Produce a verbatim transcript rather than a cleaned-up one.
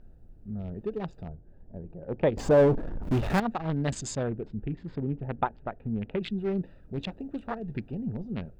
No, it did last time. There we go. Okay, so we have our necessary bits and pieces, so we need to head back to that communications room, which I think was right at the beginning, wasn't it?